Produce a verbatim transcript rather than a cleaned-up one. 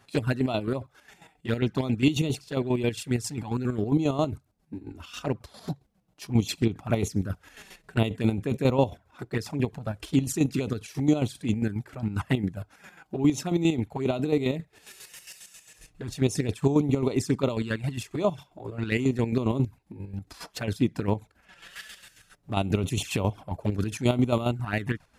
걱정하지 말고요. 열흘 동안 네 시간씩 자고 열심히 했으니까 오늘은 오면 음, 하루 푹 주무시길 바라겠습니다. 그 나이 때는 때때로 학교의 성적보다 길 센치가 더 중요할 수도 있는 그런 나이입니다. 오이삼이 님, 고일 아들에게 열심히 했으니까 좋은 결과 있을 거라고 이야기해 주시고요. 오늘 내일 정도는 음, 푹 잘 수 있도록 만들어 주십시오. 어, 공부도 중요합니다만 아이들